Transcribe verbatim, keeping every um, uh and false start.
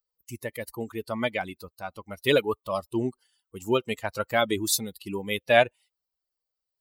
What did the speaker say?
titeket konkrétan megállítottátok, mert tényleg ott tartunk, hogy volt még hátra kb. huszonöt kilométer,